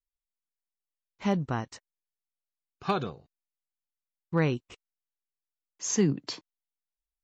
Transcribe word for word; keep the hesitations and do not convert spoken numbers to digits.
Headbutt. Puddle. Rake. Suit.